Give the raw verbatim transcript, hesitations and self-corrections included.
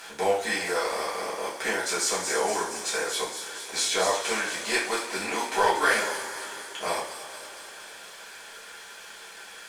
bulky uh, appearance that some of the older ones have. So this is your opportunity to get with the new program. Uh,